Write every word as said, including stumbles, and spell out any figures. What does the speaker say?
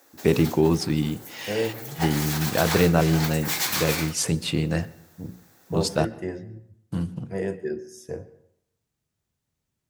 perigoso e, É, e adrenalina deve sentir, né? com Nos dá. certeza. Uhum. Meu Deus do céu.